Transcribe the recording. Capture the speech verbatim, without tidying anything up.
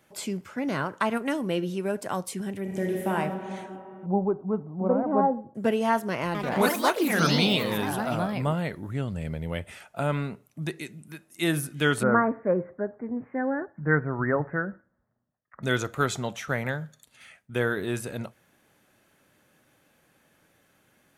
to print out. I don't know. Maybe he wrote to all two hundred thirty-five. Well, with, with, what but, I, he has, but he has my address. What's lucky for me is uh, my real name, anyway. Um, the, the, is there's a my Facebook didn't show up. There's a realtor. There's a personal trainer. There is an